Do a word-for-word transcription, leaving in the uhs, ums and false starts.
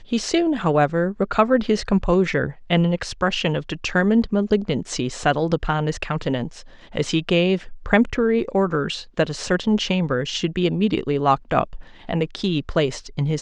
He soon, however, recovered his composure, and an expression of determined malignancy settled upon his countenance, as he gave peremptory orders that a certain chamber should be immediately locked up, and the key placed in his